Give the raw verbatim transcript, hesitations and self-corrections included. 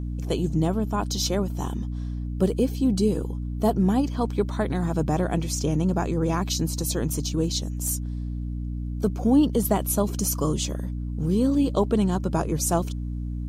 that you've never thought to share with them. But if you do, that might help your partner have a better understanding about your reactions to certain situations. The point is that self-disclosure, really opening up about yourself